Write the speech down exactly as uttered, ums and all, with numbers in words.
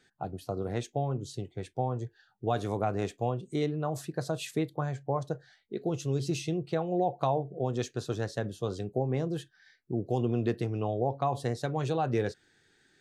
A administradora responde, o síndico responde, o advogado responde, e ele não fica satisfeito com a resposta e continua insistindo que é um local onde as pessoas recebem suas encomendas, o condomínio determinou um local, você recebe uma geladeira.